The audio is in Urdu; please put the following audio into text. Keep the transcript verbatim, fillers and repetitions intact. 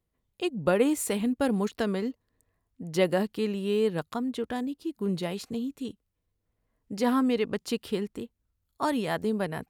ایک بڑے صحن پر مشتمل جگہ کے لیے رقم جٹانے کی گنجائش نہیں تھی جہاں میرے بچے کھیلتے اور یادیں بناتے۔